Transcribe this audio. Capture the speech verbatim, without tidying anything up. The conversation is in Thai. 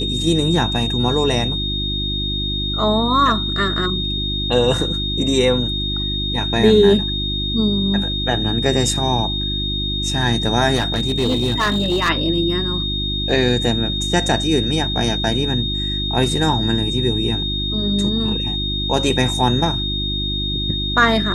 อีกที่หนึ่งที่อยากไป Tomorrowland มั้งอ๋ออ่าอ่าเออ อี ดี เอ็ม อยากไปแบดีบนั้นอะอืมแบบแบบนั้นก็จะชอบใช่แต่ว่าอยากไปที่เบลเยียม ที่ทางใหญ่ๆอะไรเงี้ยเนาะเออแต่แบบถ้าจัดที่อื่นไม่อยากไปอยากไปที่มันออริจินอลของมันเลยที่เบลเยียมอืถูกโรแลมนด์ปกติไปคอนป่ะไปค่ะ